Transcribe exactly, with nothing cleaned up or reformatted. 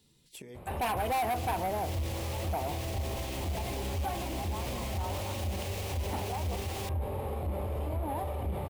ช่วยฝากไว้ได้ครับฝากไว้ได้ต่อ